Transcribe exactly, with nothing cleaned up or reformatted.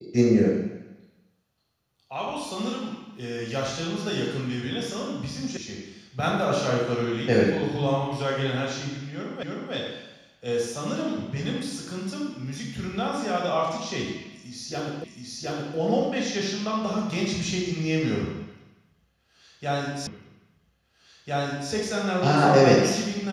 Dinliyorum. Abi o sanırım e, yaşlarımız da yakın birbirine. Sanırım bizim şey. Ben de aşağı yukarı öyleyim. Evet. Kulağıma güzel gelen her şeyi dinliyorum ve, dinliyorum ve e, sanırım benim sıkıntım müzik türünden ziyade artık şey, yani, yani on on beş yaşından daha genç bir şey dinleyemiyorum. Yani yani seksenler, doksanlar, evet. iki binler